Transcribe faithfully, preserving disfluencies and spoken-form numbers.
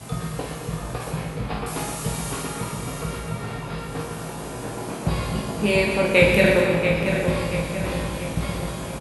¿Qué? ¿Por qué? ¿Qué recoge? ¿Qué recoge?